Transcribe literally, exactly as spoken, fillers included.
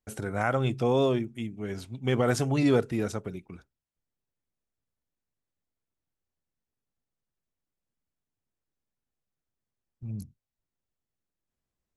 estrenaron y todo, y, y pues me parece muy divertida esa película. Mm.